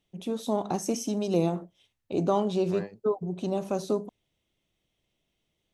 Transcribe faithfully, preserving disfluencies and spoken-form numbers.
cultures sont assez similaires. Et donc, j'ai vécu Ouais. au Burkina Faso